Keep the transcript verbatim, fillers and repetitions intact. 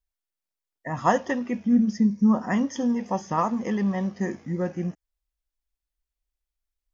Erhalten geblieben sind nur einzelne Fassadenelemente über dem